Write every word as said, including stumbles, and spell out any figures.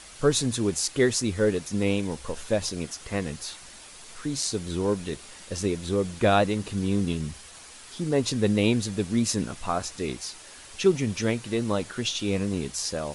Persons who had scarcely heard its name were professing its tenets. Priests absorbed it as they absorbed God in communion. He mentioned the names of the recent apostates. Children drank it in like Christianity itself.